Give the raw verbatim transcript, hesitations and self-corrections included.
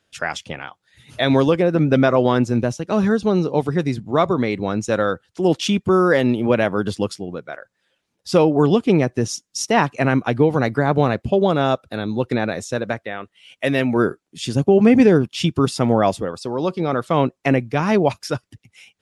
trash can aisle. And we're looking at the, the metal ones, and that's like, oh, here's ones over here, these Rubbermaid ones that are a little cheaper and whatever, just looks a little bit better. So we're looking at this stack, and I'm, I go over and I grab one, I pull one up, and I'm looking at it, I set it back down, and then we're, she's like, well, maybe they're cheaper somewhere else, whatever. So we're looking on her phone, and a guy walks up